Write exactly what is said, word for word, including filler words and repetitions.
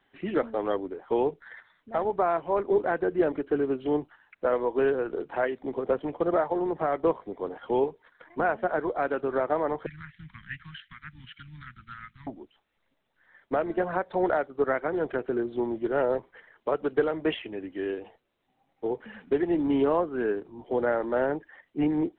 هیچ وقت هم نبوده. خب اما به هر حال اون عددی هم که تلویزیون در واقع تایید میکنه تصمیم میکنه به هر حال اون رو پرداخت میکنه. خب من اصلا رو عدد و رقم الان خیلی بحث میکنم، ای کاش فقط مشکل اون عدد و رقم بود. من میگم حتی اون عدد و رقمی هم که تلویزیون میگیرم باید به دلم بشینه دیگه. خب ببینید نیاز هنرمند این